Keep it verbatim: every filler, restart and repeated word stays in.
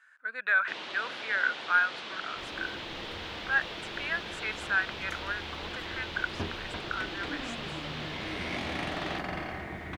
Rigado had no fear of Files or Oscar, but to be on the safe side, he had ordered golden handcuffs placed on their wrists.